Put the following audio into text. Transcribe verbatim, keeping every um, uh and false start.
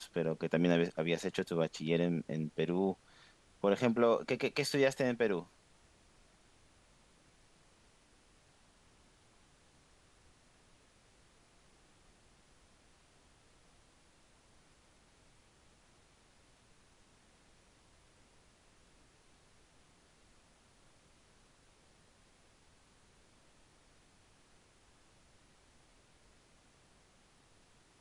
pero que también habías, habías hecho tu bachiller en, en Perú. Por ejemplo, ¿qué, qué, qué estudiaste en Perú?